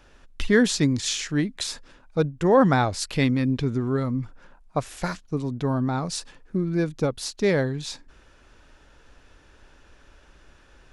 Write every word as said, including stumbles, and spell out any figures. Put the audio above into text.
Piercing shrieks. A dormouse came into the room, a fat little dormouse who lived upstairs.